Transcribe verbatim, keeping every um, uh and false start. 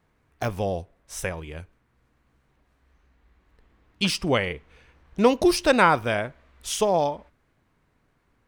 Avó Célia. Isto é, não custa nada, só...